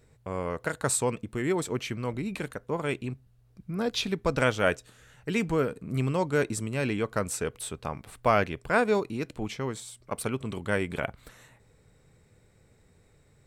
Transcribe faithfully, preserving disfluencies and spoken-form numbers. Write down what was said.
э, Каркассон, и появилось очень много игр, которые им начали подражать, либо немного изменяли ее концепцию, там, в паре правил, и это получилась абсолютно другая игра.